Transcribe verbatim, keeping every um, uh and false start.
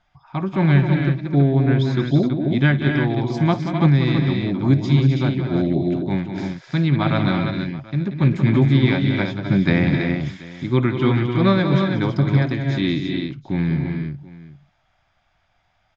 하루 종일 핸드폰을 쓰고 일할 때도 스마트폰에 너무 의지해 가지고 조금 흔히 말하는 핸드폰 중독이 아닌가 싶은데 이거를 좀 끊어내고 싶은데 어떻게 해야 될지 조금